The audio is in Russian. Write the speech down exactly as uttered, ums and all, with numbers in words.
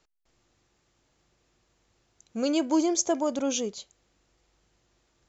мы не будем с тобой дружить